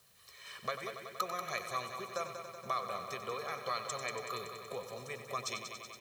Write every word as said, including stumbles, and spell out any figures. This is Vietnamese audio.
Bài viết Công an Hải Phòng quyết tâm bảo đảm tuyệt đối an toàn cho ngày bầu cử của phóng viên Quang Chính.